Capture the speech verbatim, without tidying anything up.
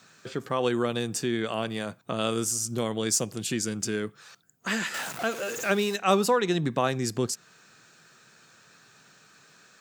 I should probably run into Anya. Uh, this is normally something she's into. I, I, I mean, I was already going to be buying these books